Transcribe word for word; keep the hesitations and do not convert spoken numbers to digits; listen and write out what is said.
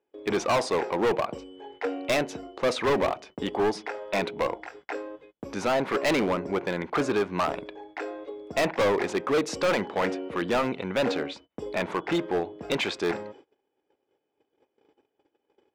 It is also a robot. Ant plus robot equals Antbo. Designed for anyone with an inquisitive mind. Antbo is a great starting point for young inventors and for people interested